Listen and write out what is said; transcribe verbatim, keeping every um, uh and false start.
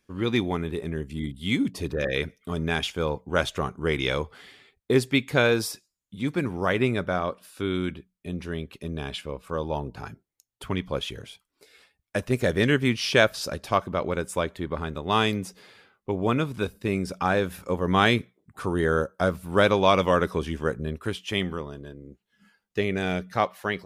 really wanted to interview you today on Nashville Restaurant Radio is because you've been writing about food and drink in Nashville for a long time, twenty plus years. I think I've interviewed chefs. I talk about what it's like to be behind the lines. But one of the things I've, over my career, I've read a lot of articles you've written, and Chris Chamberlain and Dana Kopp Franklin.